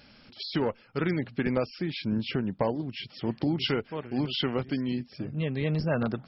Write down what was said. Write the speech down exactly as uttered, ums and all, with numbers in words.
все, рынок перенасыщен, ничего не получится. Вот лучше, лучше в это не идти. Не, ну я не знаю, надо